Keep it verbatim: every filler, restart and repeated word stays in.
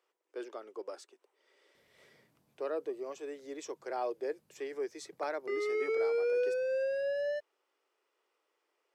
παίζουν κανονικό μπάσκετ. Τώρα το γεγονός ότι έχει γυρίσει ο Crowder τους έχει βοηθήσει πάρα πολύ σε δύο πράγματα. Και